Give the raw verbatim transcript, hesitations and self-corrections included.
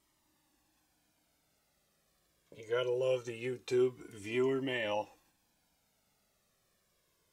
You gotta love the YouTube viewer mail.